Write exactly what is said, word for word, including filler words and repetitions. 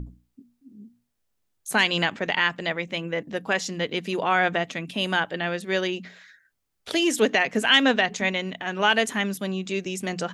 signing up for the app and everything, that the question that if you are a veteran came up, and I was really pleased with that because I'm a veteran, and, and a lot of times when you do these mental